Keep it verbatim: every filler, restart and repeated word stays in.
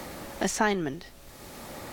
Assignment.